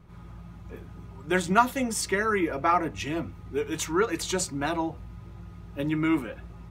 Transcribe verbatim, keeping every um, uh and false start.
there's nothing scary about a gym. It's really, it's just metal and you move it.